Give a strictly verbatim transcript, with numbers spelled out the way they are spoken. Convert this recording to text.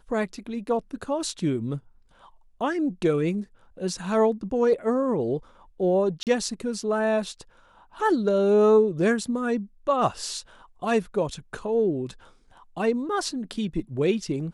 practically got the costume. I'm going as Harold the Boy Earl, or Jessica's last, "Hello, there's my bus. I've got a cold. I mustn't keep it waiting.